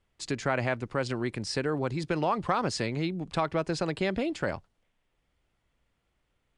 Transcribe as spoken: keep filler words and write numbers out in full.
to try to have the president reconsider what he's been long promising. He talked about this on the campaign trail.